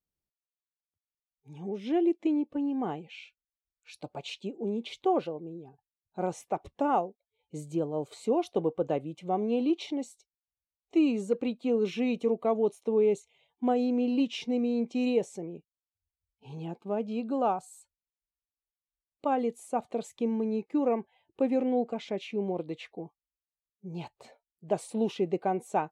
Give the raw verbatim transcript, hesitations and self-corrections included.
Неужели ты не понимаешь, что почти уничтожил меня, растоптал, сделал все, чтобы подавить во мне личность? Ты запретил жить, руководствуясь моими личными интересами. И не отводи глаз. Палец с авторским маникюром повернул кошачью мордочку. Нет, дослушай до конца.